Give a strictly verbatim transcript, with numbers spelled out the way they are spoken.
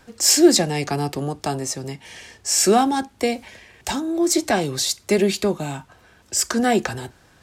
にじゃないかなと思ったんですよね。スワマって単語自体を知ってる人が少ないかな。